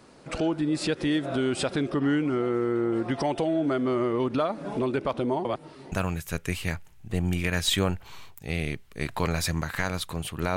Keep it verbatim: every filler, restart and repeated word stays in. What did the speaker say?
Trop d'initiatives de certaines communes euh, du canton, même euh, au-delà, dans le département. Dar una estrategia de migración eh, eh, con las embajadas, consulados.